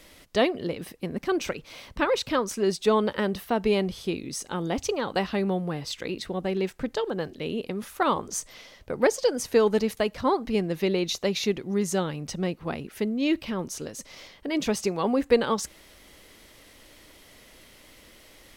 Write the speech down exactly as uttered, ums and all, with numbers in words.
don't live in the country. Parish councillors John and Fabienne Hughes are letting out their home on Ware Street while they live predominantly in France. But residents feel that if they can't be in the village, they should resign to make way for new councillors. An interesting one. We've been asked